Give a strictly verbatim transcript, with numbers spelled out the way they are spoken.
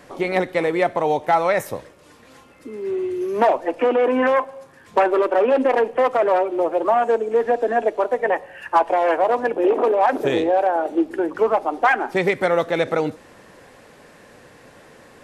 quién es el que le había provocado eso. No, es que el herido, cuando lo traían de Reizoca, los, los hermanos de la iglesia tenían, recuerde que le atravesaron el vehículo antes sí. de llegar a, incluso a Santana. Sí, sí, pero lo que le pregunté